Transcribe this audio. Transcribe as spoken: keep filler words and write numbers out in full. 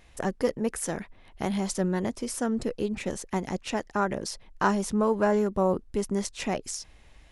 A good mixer and has the magnetism to interest and attract others are his most valuable business traits.